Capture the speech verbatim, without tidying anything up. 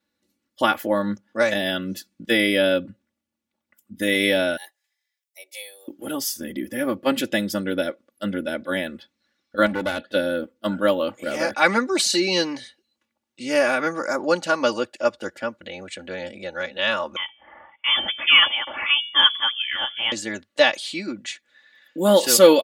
platform, right? And they uh, they uh, they do what else do they do? They have a bunch of things under that under that brand or under that uh, umbrella. Rather. Yeah, I remember seeing. Yeah, I remember at one time I looked up their company, which I'm doing it again right now. But is they're that huge? Well, so, so